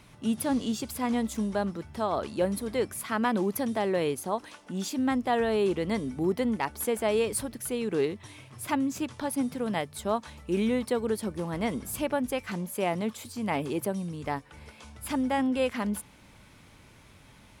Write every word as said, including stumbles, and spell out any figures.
이천이십사 년 중반부터 연소득 사만 오천 달러에서 이십만 달러에 이르는 모든 납세자의 소득세율을 삼십 퍼센트로 낮춰 일률적으로 적용하는 세 번째 감세안을 추진할 예정입니다. 삼 단계 감세